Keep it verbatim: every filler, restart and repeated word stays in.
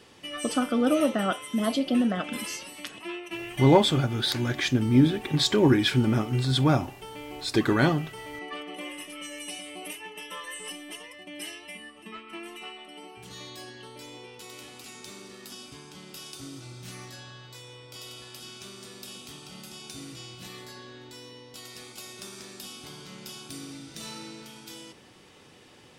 We'll talk a little about magic in the mountains. We'll also have a selection of music and stories from the mountains as well. Stick around.